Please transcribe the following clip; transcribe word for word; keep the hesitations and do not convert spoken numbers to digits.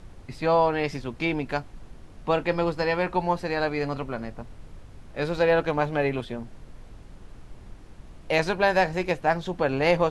y su química, porque me gustaría ver cómo sería la vida en otro planeta. Eso sería lo que más me haría ilusión. Esos planetas así que están súper lejos,